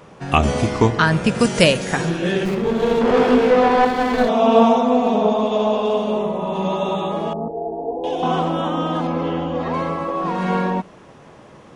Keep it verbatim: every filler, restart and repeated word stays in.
Antico. Anticoteca.